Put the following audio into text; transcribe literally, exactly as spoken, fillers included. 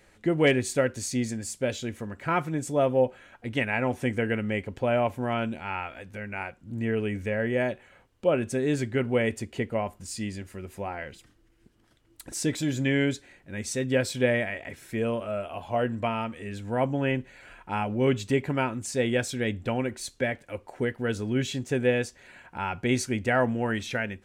Good way to start the season, especially from a confidence level. Again, I don't think they're going to make a playoff run. Uh, they're not nearly there yet, but it's a, it is a good way to kick off the season for the Flyers. Sixers news, and I said yesterday, I, I feel a, a Harden bomb is rumbling. Uh, Woj did come out and say yesterday, don't expect a quick resolution to this. Uh, basically, Daryl Morey is trying to